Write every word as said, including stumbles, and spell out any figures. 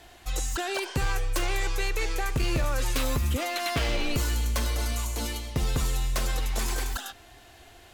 Girl, you got dear baby back in your suitcase.